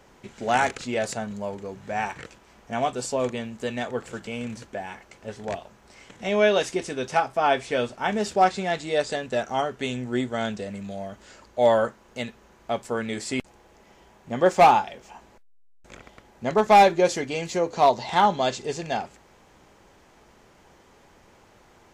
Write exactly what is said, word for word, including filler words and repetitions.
black G S N logo back. And I want the slogan, the Network for Games, back as well. Anyway, let's get to the top five shows I miss watching on G S N that aren't being rerun anymore or in, up for a new season. Number five. Number five goes to a game show called How Much Is Enough?